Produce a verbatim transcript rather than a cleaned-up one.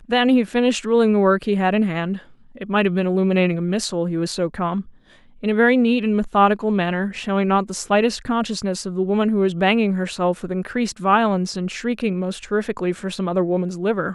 Then he finished ruling the work he had in hand. It might have been illuminating a missal, he was so calm. In a very neat and methodical manner, showing not the slightest consciousness of the woman who was banging herself with increased violence and shrieking most terrifically for some other woman's liver.